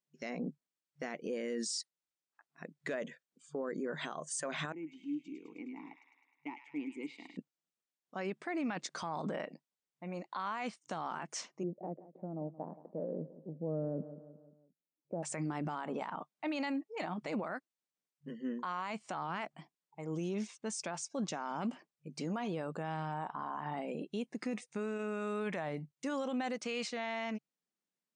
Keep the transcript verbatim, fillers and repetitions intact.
thing that is uh, good for your health. So how did you do in that, that transition? Well, you pretty much called it. I mean, I thought these external factors were stressing my body out. I mean, and you know, they were. Mm-hmm. I thought I leave the stressful job, I do my yoga, I eat the good food, I do a little meditation.